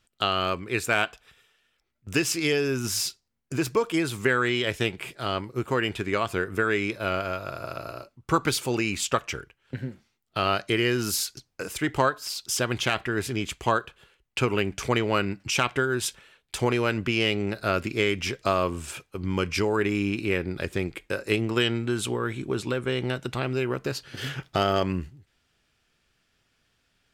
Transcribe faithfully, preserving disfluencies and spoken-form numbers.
um, is that this is this book is very, I think, um, according to the author, very uh, purposefully structured. Mm-hmm. Uh, it is three parts, seven chapters in each part, totaling twenty-one chapters, twenty-one being uh, the age of majority in, I think, uh, England is where he was living at the time they wrote this. Mm-hmm. Um,